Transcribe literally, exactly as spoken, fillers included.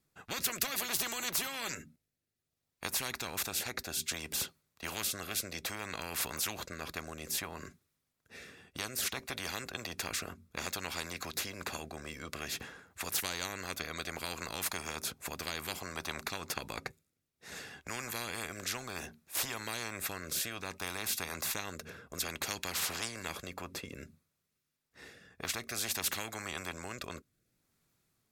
Wo zum Teufel ist die Munition? Er zeigte auf das Heck des Jeeps. Die Russen rissen die Türen auf und suchten nach der Munition. Jens steckte die Hand in die Tasche. Er hatte noch ein Nikotin-Kaugummi übrig. Vor zwei Jahren hatte er mit dem Rauchen aufgehört, vor drei Wochen mit dem Kautabak. Nun war er im Dschungel, vier Meilen von Ciudad del Este entfernt, und sein Körper schrie nach Nikotin. Er steckte sich das Kaugummi in den Mund und